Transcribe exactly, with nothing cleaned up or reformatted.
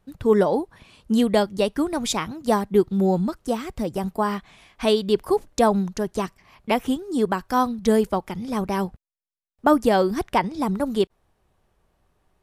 thua lỗ, nhiều đợt giải cứu nông sản do được mùa mất giá thời gian qua, hay điệp khúc trồng rồi chặt đã khiến nhiều bà con rơi vào cảnh lao đao. Bao giờ hết cảnh làm nông nghiệp?